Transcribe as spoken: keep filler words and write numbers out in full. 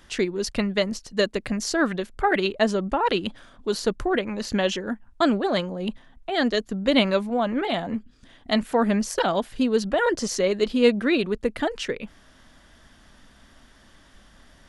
Tree was convinced that the Conservative Party as a body was supporting this measure unwillingly and at the bidding of one man, and for himself he was bound to say that he agreed with the country.